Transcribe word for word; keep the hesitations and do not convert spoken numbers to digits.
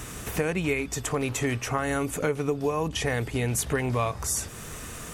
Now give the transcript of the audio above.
thirty-eight to twenty-two triumph over the world champion Springboks.